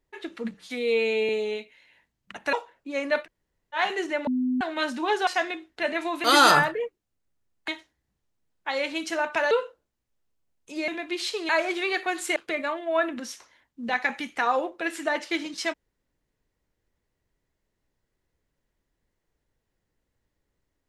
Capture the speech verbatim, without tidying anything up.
Porque... E ainda eles demoraram umas duas horas pra devolver ah. a Aí a gente lá parado e aí minha bichinha. Aí adivinha o que aconteceu? Pegar um ônibus da capital pra cidade que a gente chama.